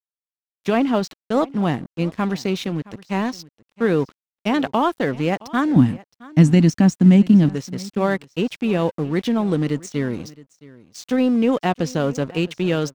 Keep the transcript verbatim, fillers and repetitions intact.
Join host Philip Nguyen in conversation with the cast, crew, and author Viet Thanh Nguyen as they discuss the making of this historic H B O original limited series. Stream new episodes of H B O's